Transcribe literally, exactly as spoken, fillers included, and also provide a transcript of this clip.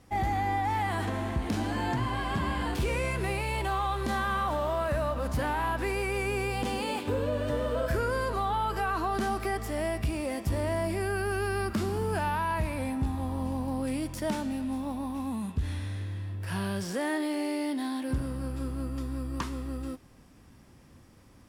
君の名を呼ぶたびに雲がほどけて消えてゆく愛も痛みも風になる